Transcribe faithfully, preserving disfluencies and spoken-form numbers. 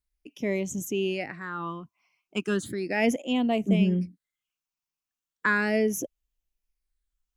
Curious to see how it goes for you guys, and I think Mhm. as